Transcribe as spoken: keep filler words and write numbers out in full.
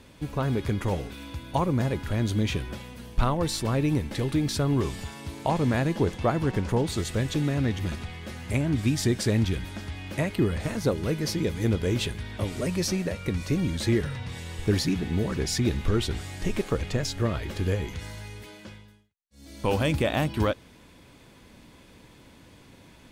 climate control, automatic transmission, power sliding and tilting sunroof, automatic with driver control suspension management, and V six engine. Acura has a legacy of innovation, a legacy that continues here. There's even more to see in person. Take it for a test drive today. Pohanka Acura